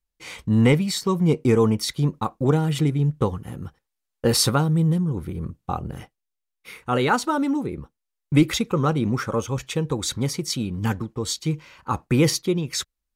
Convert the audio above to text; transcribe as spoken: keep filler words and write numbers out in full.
nevýslovně ironickým a urážlivým tónem. S vámi nemluvím, pane. Ale já s vámi mluvím, vykřikl mladý muž rozhořčen tou směsicí nadutosti a pěstěných